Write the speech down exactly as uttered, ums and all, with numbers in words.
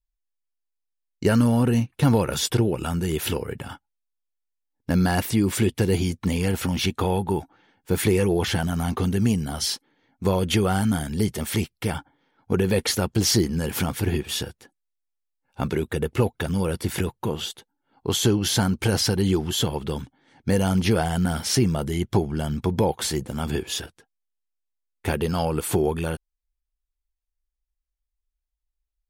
Januari kan vara strålande i Florida. När Matthew flyttade hit ner från Chicago för flera år sedan än han kunde minnas var Joanna en liten flicka och det växte apelsiner framför huset. Han brukade plocka några till frukost och Susan pressade juice av dem medan Joanna simmade i poolen på baksidan av huset. Kardinalfåglar